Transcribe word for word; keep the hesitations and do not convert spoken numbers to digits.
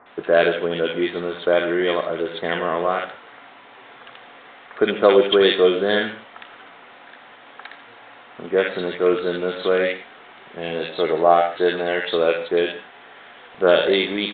With that, as we end up using this battery, or this camera a lot. Couldn't tell which way it goes in. I'm guessing it goes in this way, and it sort of locks in there, so that's good. The A V